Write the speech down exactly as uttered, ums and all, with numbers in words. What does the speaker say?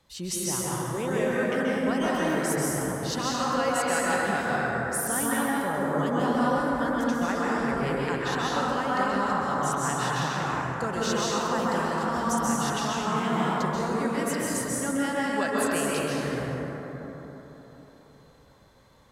You sell wherever and whatever you sell. Shopify's got you covered. Sign up for a one dollar a month trial period at shopify.com slash try. Go to shopify.com slash try now to grow your business, no matter what stage you're in.